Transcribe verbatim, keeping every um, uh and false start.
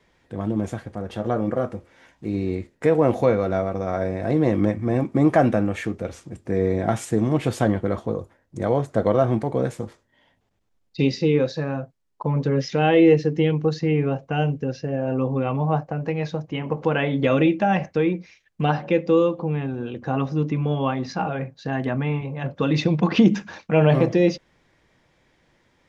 Te mando un mensaje para charlar un rato. Y qué buen juego, la verdad. eh. A mí me, me- me- me encantan los shooters. Este, hace muchos años que los juego. ¿Y a vos te acordás un poco de esos? Sí, sí, o sea, Counter-Strike de ese tiempo sí, bastante, o sea, lo jugamos bastante en esos tiempos por ahí. Ya ahorita estoy más que todo con el Call of Duty Mobile, ¿sabes? O sea, ya me actualicé un poquito, pero no es que Mm. estoy